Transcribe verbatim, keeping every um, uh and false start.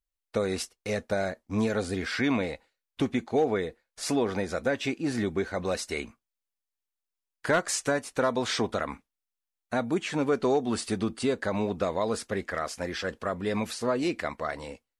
То есть это неразрешимые, тупиковые, сложные задачи из любых областей. Как стать траблшутером? Обычно в эту область идут те, кому удавалось прекрасно решать проблемы в своей компании,